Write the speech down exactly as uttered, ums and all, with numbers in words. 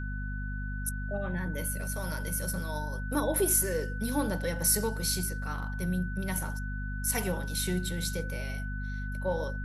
そうなんですよ。そうなんですよ。その、まあ、オフィス、日本だとやっぱすごく静かで、み、皆さん作業に集中してて、でこう、